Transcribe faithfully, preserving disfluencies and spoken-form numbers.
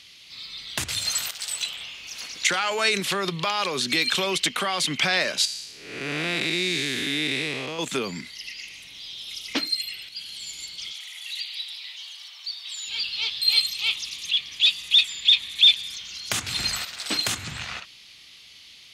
Try waiting for the bottles to get close to crossing paths. Both of them.